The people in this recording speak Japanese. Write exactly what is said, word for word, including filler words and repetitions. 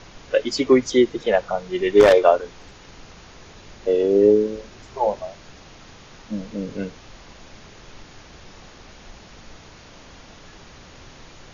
一期一会的な感じで出会いがあるんです。へえ、そうなん。うんうんうん。